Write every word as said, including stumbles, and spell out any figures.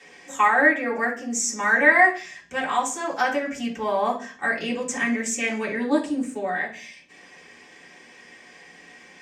hard, you're working smarter, but also other people are able to understand what you're looking for.